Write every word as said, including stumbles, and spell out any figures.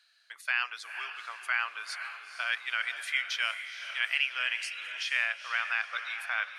Founders or will become founders, uh, you know, in the future, you know, any learnings that you can share around that that you've had.